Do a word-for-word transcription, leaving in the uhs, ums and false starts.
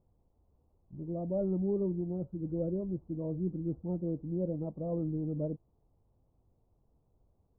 На глобальном уровне наши договоренности должны предусматривать меры, направленные на борьбу